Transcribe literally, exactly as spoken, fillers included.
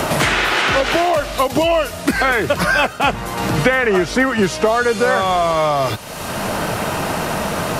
Abort! Abort! Hey, Danny, you see what you started there? Uh...